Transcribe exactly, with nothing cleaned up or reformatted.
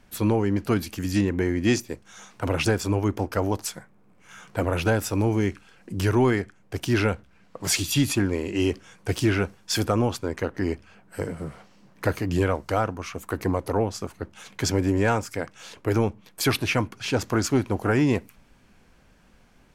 новые методики ведения боевых действий, там рождаются новые полководцы, там рождаются новые герои, такие же восхитительные и такие же светоносные, как и, э, как и генерал Карбышев, как и Матросов, как Космодемьянская. Поэтому все, что сейчас происходит на Украине,